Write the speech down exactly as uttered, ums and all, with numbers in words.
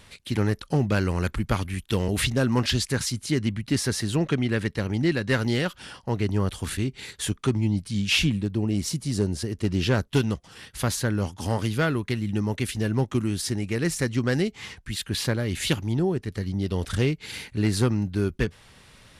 qu'il en est emballant la plupart du temps. Au final, Manchester City a débuté sa saison comme il avait terminé la dernière, en gagnant un trophée, ce Community Shield dont les Citizens étaient déjà tenants. Face à leur grand rival, auquel il ne manquait finalement que le Sénégalais Sadio Mané, puisque Salah et Firmino étaient alignés d'entrée, les hommes de Pep